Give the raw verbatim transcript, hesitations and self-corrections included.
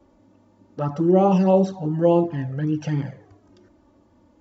Batura house home run and many can.